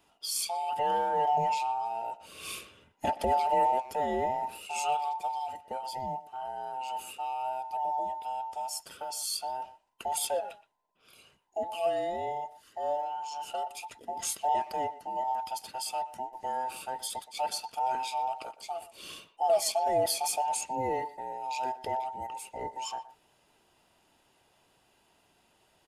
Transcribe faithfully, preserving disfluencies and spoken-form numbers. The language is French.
Civilisation, intériorité, je n'étais pas simple, je fais des minutes de stress tout seul. Au bureau, je fais une petite course le matin pour me déstresser, pour me faire sortir cette énergie négative. Mais sinon, si c'est le soir, j'ai le temps de le soir.